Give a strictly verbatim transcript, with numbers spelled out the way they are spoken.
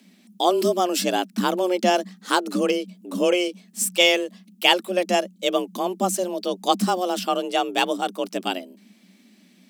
অন্ধ মানুষেরা থার্মোমিটার, হাতঘড়ি, ঘড়ি, স্কেল, ক্যালকুলেটর এবং কম্পাসের মতো কথা বলা সরঞ্জাম ব্যবহার করতে পারেন।